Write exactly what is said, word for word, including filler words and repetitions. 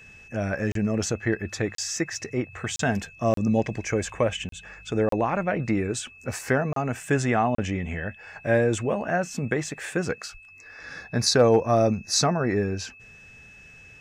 Uh, as you notice up here, it takes six to eight percent of the multiple choice questions. So there are a lot of ideas, a fair amount of physiology in here, as well as some basic physics. And so um, summary is,